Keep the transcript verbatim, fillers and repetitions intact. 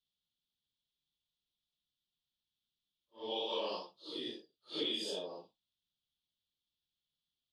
わからん。クイズ、クイズやな。